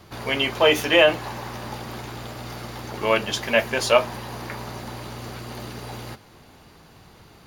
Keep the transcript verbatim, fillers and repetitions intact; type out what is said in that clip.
When you place it in, we'll go ahead and just connect this up.